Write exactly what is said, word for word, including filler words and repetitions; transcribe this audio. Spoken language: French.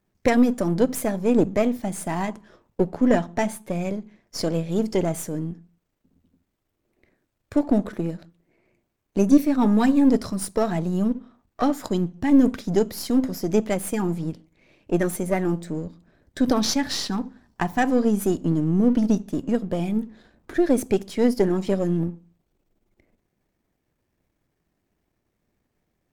permettant d'observer les belles façades aux couleurs pastel sur les rives de la Saône. Pour conclure, les différents moyens de transport à Lyon offrent une panoplie d'options pour se déplacer en ville et dans ses alentours, tout en cherchant à favoriser une mobilité urbaine plus respectueuse de l'environnement.